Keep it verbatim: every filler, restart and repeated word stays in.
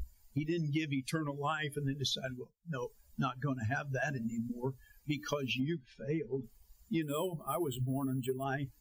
He didn't give eternal life and then decide, well, no, not going to have that anymore because you failed. You know, I was born on July